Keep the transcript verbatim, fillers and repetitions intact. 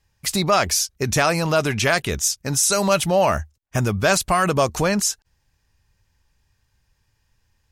sixty bucks, Italian leather jackets, and so much more. And the best part about Quince,